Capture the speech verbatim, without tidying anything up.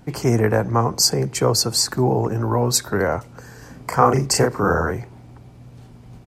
Educated at Mount Saint Joseph School in Roscrea, County Tipperary.